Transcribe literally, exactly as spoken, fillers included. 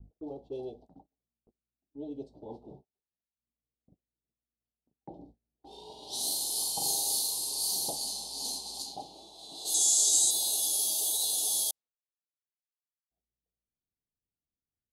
too much in it, it really gets clumpy.